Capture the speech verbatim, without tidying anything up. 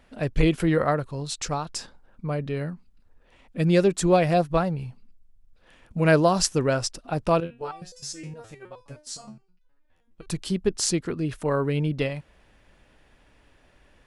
I paid for your articles, Trot, my dear, and the other two I have by me. When I lost the rest, I thought it wise to say nothing about that sum, but to keep it secretly for a rainy day.